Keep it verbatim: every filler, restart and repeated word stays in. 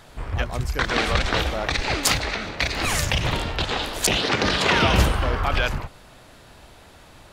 Yep. I'm, I'm just gonna go run it back. I'm dead.